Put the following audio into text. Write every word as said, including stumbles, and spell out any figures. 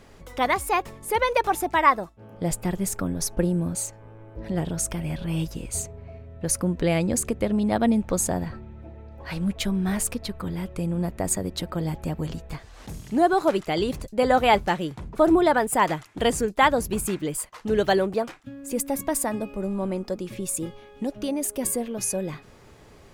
Cada set se vende por separado. Las tardes con los primos, la rosca de Reyes, los cumpleaños que terminaban en posada. Hay mucho más que chocolate en una taza de chocolate, abuelita. Nuevo Revitalift de L'Oréal Paris. Fórmula avanzada. Resultados visibles. Nous le valons bien. Si estás pasando por un momento difícil, no tienes que hacerlo sola.